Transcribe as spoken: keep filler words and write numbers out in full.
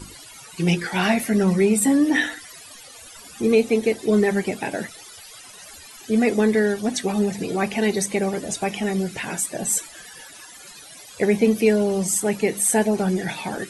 You may cry for no reason. You may think it will never get better. You might wonder, what's wrong with me? Why can't I just get over this? Why can't I move past this? Everything feels like it's settled on your heart.